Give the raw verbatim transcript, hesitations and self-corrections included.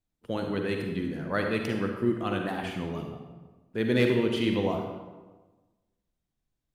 point where they can do that, right? They can recruit on a national level. They've been able to achieve a lot.